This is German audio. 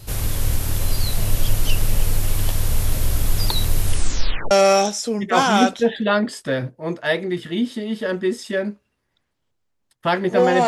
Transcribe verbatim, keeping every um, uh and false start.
Äh, hast du einen Bin auch nicht Bart? der Schlankste und eigentlich rieche ich ein bisschen. Frag mich dann meine